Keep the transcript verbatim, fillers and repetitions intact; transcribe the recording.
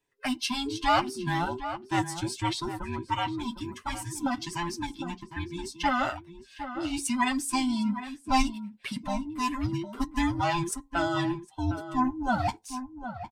I changed jobs, you know. That's too stressful for you, but I'm making twice as much as I was making at the previous job. You see what I'm saying? Like, people literally put their lives on hold for what?